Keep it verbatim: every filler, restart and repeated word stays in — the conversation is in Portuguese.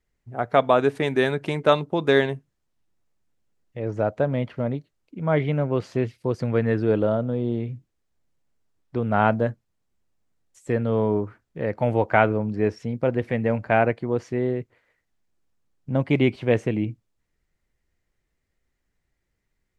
Acabar defendendo quem tá no poder, né? Exatamente, mano. E imagina você se fosse um venezuelano e do nada sendo é, convocado, vamos dizer assim, para defender um cara que você não queria que estivesse ali.